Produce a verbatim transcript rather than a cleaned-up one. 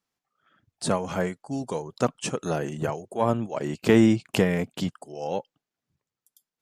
就係 Google 得出黎有關維基嘅結果